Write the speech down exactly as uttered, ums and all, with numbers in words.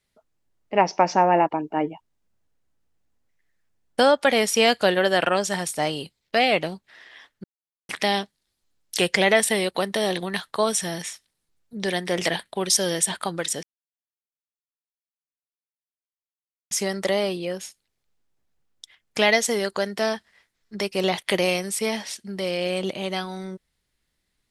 Traspasaba la pantalla. Todo parecía color de rosas hasta ahí, pero hasta que Clara se dio cuenta de algunas cosas durante el transcurso de esas conversaciones entre ellos. Clara se dio cuenta de que las creencias de él eran un